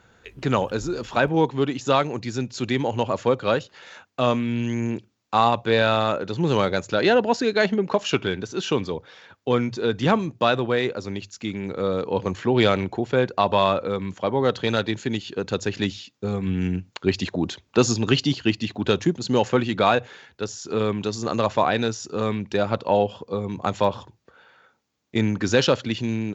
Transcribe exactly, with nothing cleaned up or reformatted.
Genau, es ist Freiburg, würde ich sagen, und die sind zudem auch noch erfolgreich. Ähm, aber das muss ich mal ganz klar. Ja, da brauchst du ja gar nicht mit dem Kopf schütteln, das ist schon so. Und äh, die haben, by the way, also nichts gegen äh, euren Florian Kohfeldt, aber ähm, Freiburger Trainer, den finde ich äh, tatsächlich ähm, richtig gut. Das ist ein richtig, richtig guter Typ. Ist mir auch völlig egal, dass, ähm, dass es ein anderer Verein ist. Ähm, der hat auch ähm, einfach in gesellschaftlichen